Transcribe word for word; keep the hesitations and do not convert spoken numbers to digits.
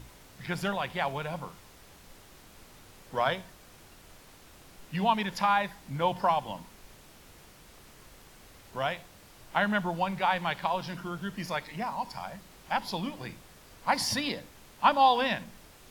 Because they're like, yeah, whatever. Right? You want me to tithe? No problem. Right? I remember one guy in my college and career group, he's like, yeah, I'll tithe. Absolutely. I see it. I'm all in.